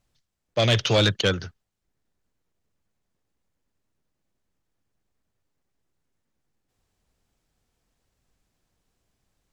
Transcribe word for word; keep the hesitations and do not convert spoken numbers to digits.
Bana hep tuvalet geldi.